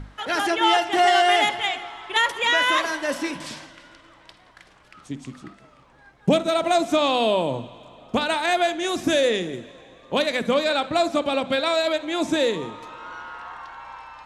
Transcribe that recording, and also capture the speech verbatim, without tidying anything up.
Gracias, mi gente. Gracias. Un beso grande, sí. Sí, sí, sí. Fuerte el aplauso para Even Music. Oye, que se oiga el aplauso para los pelados de Even Music.